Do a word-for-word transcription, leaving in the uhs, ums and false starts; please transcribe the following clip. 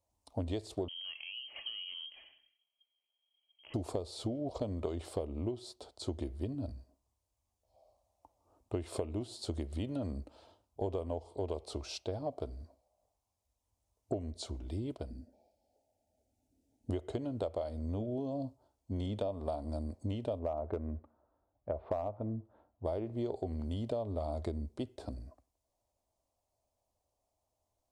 Und jetzt, wo du versuchen, durch Verlust zu gewinnen, durch Verlust zu gewinnen oder noch oder zu sterben, um zu leben. Wir können dabei nur Niederlagen, Niederlagen erfahren, weil wir um Niederlagen bitten.